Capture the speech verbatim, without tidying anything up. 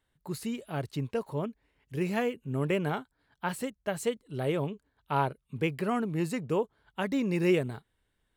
ᱠᱩᱥᱤ ᱟᱨ ᱪᱤᱱᱛᱟᱹ ᱠᱷᱚᱱ ᱨᱤᱦᱟᱹᱭ ᱾ ᱱᱚᱸᱰᱮᱱᱟᱜ ᱟᱥᱮᱡ ᱛᱟᱥᱮᱡ ᱞᱟᱭᱚᱝ ᱟᱨ ᱵᱮᱠᱜᱨᱟᱣᱩᱱᱰ ᱢᱤᱣᱡᱤᱠ ᱫᱚ ᱟᱹᱰᱤ ᱱᱤᱨᱟᱹᱭ ᱟᱱᱟᱜ ᱾